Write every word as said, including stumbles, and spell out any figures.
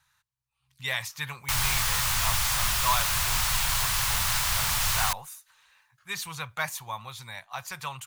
Yes, didn't we need it? You know, after some dire performances south. This was a better one, wasn't it? I said on